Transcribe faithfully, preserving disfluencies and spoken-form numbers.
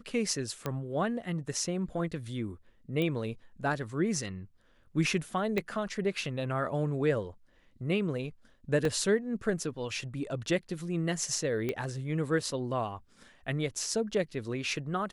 cases from one and the same point of view, namely, that of reason, we should find a contradiction in our own will, namely, that a certain principle should be objectively necessary as a universal law, and yet subjectively should not